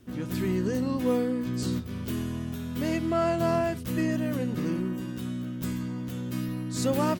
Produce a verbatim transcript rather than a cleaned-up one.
Your three little words made my life bitter and blue. So I